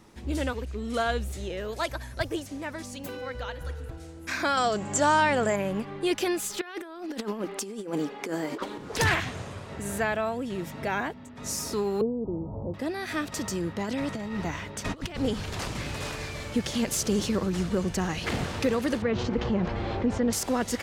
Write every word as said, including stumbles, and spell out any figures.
No, no, no, like loves you. Like, like he's never seen you before. God is like he's... Oh, darling. You can struggle, but it won't do you any good. Is that all you've got? Sweetie, we're gonna have to do better than that. Look at me. You can't stay here or you will die. Get over the bridge to the camp. We send a squad to